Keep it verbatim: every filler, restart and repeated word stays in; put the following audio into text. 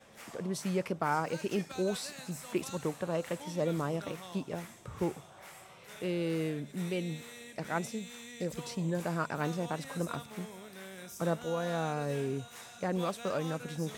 Og det vil sige, at jeg kan bare, jeg kan ikke bruge de fleste produkter, der er ikke rigtig særlig meget, jeg reagerer på. Øh, men renserutiner, der har renser jeg faktisk kun om aftenen. Og der bruger jeg, øh, jeg har nu også fået øjnene op på sådan nogle